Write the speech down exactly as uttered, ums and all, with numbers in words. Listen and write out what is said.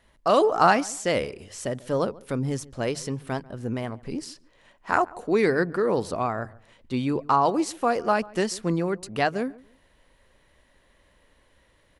"Oh, I say," said Philip from his place in front of the mantelpiece. "How queer girls are. Do you always fight like this when you're together?"